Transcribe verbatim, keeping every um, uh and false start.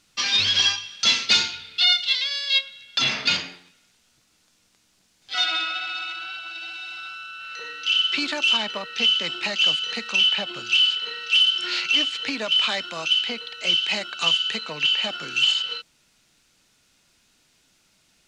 Peter Piper picked a peck of pickled peppers. If Peter Piper picked a peck of pickled peppers,